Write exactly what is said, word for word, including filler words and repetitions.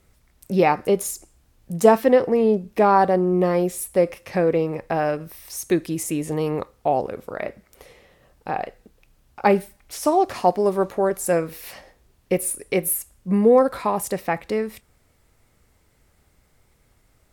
yeah, it's definitely got a nice thick coating of spooky seasoning all over it. Uh, I saw a couple of reports of it's it's more cost effective